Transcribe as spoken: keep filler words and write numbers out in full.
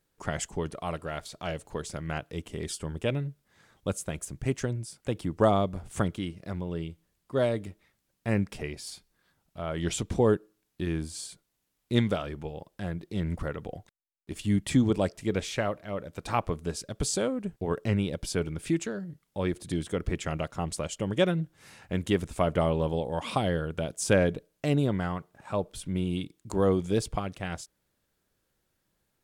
Crash Chords Autographs. I, of course, am Matt, a k a. Stormageddon. Let's thank some patrons. Thank you, Rob, Frankie, Emily, Greg, and Case. Uh, your support is invaluable and incredible. If you, too, would like to get a shout-out at the top of this episode or any episode in the future, all you have to do is go to patreon.com slash Stormageddon and give at the five dollars level or higher. That said, any amount helps me grow this podcast